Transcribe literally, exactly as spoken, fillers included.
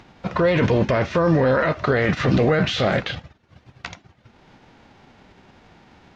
upgradable by firmware upgrade from the website.